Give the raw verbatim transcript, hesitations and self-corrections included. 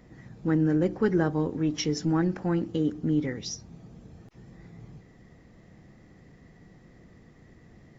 when the liquid level reaches one point eight meters.